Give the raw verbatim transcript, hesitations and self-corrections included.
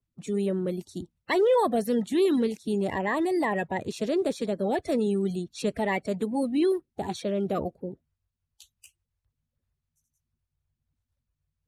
juyin mulki. An yi wa Bazoum juyin mulki ne a ranar Laraba ishirin da shida ga watan Yuli shekara ta dubu biyu da ashirin da uku.